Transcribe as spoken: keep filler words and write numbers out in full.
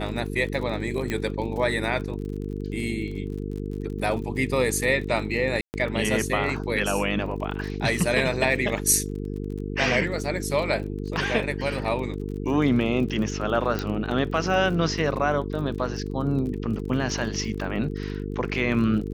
una fiesta con amigos, yo te pongo vallenato y da un poquito de sed también, hay que calmar esa sed y pues de la buena, papá. Ahí salen las lágrimas. Las lágrimas salen solas, solo traen recuerdos a uno. Uy, men, tienes toda la razón. A mí me pasa, no sé, raro, pero me pasa es con, de pronto con la salsita, men, porque